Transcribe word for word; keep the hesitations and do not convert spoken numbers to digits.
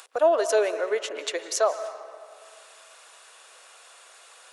but all is owing originally to himself.